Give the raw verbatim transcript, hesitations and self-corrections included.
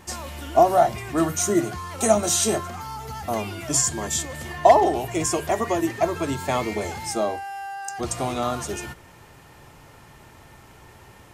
Alright, we're retreating. Get on the ship. Um, this is my ship. Oh, okay, so everybody everybody found a way. So, what's going on? Says